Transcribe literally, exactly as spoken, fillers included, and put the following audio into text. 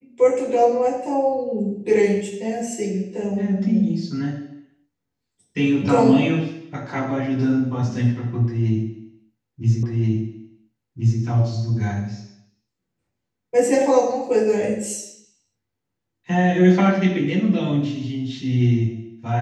Portugal não é tão grande, né? Assim, É, tem então, isso, né? Tem o então, tamanho, acaba ajudando bastante para poder visitar outros lugares. mas você ia falar alguma coisa antes. É, eu ia falar que dependendo de onde a gente vai,